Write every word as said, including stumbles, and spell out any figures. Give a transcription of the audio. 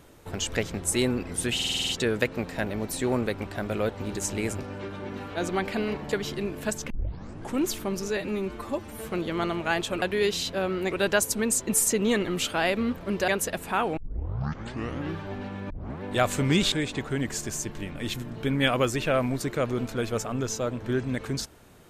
Entsprechend Sehnsüchte wecken kann, Emotionen wecken kann bei Leuten, die das lesen. Also man kann, glaube ich, in fast keine Kunstform so sehr in den Kopf von jemandem reinschauen. Dadurch, ähm, oder das zumindest inszenieren im Schreiben und die ganze Erfahrung. Ja, für mich die Königsdisziplin. Ich bin mir aber sicher, Musiker würden vielleicht was anderes sagen, bildende Künstler.